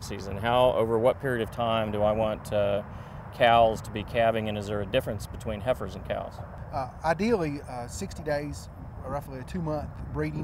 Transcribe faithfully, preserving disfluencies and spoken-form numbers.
season? How, over what period of time do I want uh, cows to be calving, and is there a difference between heifers and cows? Uh, ideally, uh, sixty days, roughly a two-month breeding